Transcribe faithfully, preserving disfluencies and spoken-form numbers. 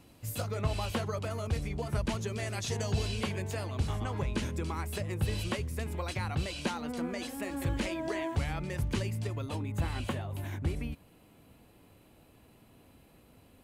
Sucking on my cerebellum. If he was a puncher, man, I shoulda wouldn't even tell him. No wait, do my sentences make sense? Well, I gotta make dollars to make sense and pay rent. Where I misplaced it will only time tells. Maybe